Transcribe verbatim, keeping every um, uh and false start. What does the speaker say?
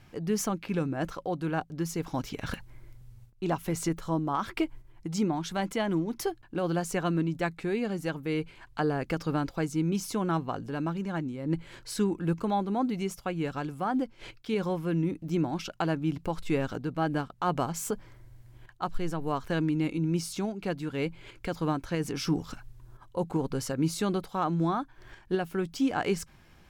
deux cents kilomètres au-delà de ses frontières. Il a fait cette remarque dimanche vingt et un août, lors de la cérémonie d'accueil réservée à la quatre-vingt-troisième mission navale de la marine iranienne sous le commandement du destroyer Al-Wad, qui est revenu dimanche à la ville portuaire de Bandar Abbas, après avoir terminé une mission qui a duré quatre-vingt-treize jours. Au cours de sa mission de trois mois, la flottille a, es-